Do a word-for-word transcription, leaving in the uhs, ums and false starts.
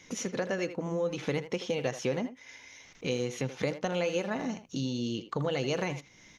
Se trata de cómo diferentes generaciones eh, se enfrentan a la guerra y cómo la guerra